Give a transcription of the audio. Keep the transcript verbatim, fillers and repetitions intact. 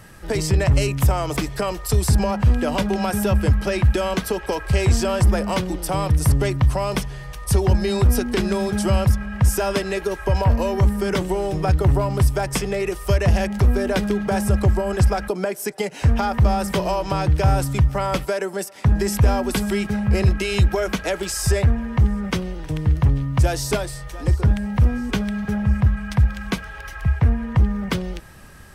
Patient at eight times, become too smart to humble myself and play dumb. Took occasions like Uncle Tom to scrape crumbs. Too immune to canoe drums. Solid nigga for my aura, fit the room like aromas. Vaccinated for the heck of it. I threw back some coronas like a Mexican. High fives for all my guys, we prime veterans. This style was free, indeed worth every cent. Just shush, nigga.